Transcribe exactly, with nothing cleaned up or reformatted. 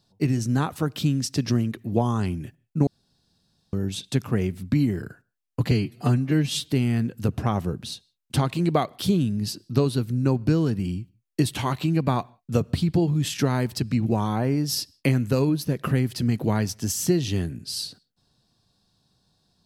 It is not for kings to drink wine, nor to crave beer. Okay, understand the Proverbs. Talking about kings, those of nobility, is talking about the people who strive to be wise and those that crave to make wise decisions.